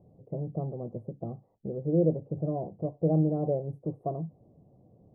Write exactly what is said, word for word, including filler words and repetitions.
perché ogni tanto mi aggià aspettare, mi devo sedere perché sennò troppe camminate mi stufano.